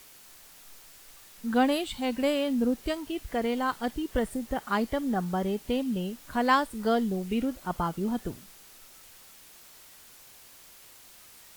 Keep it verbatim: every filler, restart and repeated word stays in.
ગણેશ હેગડેએ નૃત્યંકિત કરેલા અતિ પ્રસિદ્ધ આઇટમ નંબરે તેમને 'ખલાસ ગર્લ'નું બિરુદ અપાવ્યું હતું.